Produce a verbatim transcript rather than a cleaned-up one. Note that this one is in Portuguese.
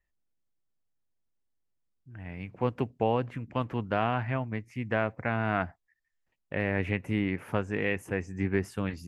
É, enquanto pode, enquanto dá, realmente dá para a gente fazer essas diversões